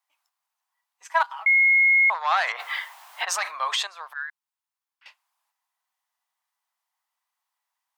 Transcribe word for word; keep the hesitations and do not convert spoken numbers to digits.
He's kind of awkward. I don't know why. His, like, motions were very...